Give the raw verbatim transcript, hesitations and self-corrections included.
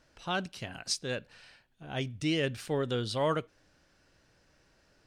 podcast that I did for those articles.